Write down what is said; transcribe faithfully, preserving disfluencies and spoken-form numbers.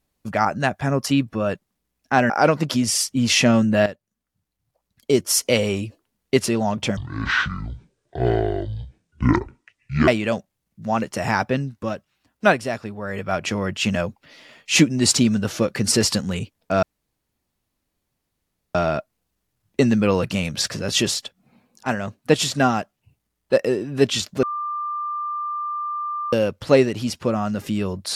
have gotten that penalty, but I don't I don't think he's he's shown that it's a it's a long-term issue. Um, yeah. yeah, you don't want it to happen, but I'm not exactly worried about George, you know, shooting this team in the foot consistently uh, uh, in the middle of games, because that's just, I don't know, that's just not, that, that just, the play that he's put on the field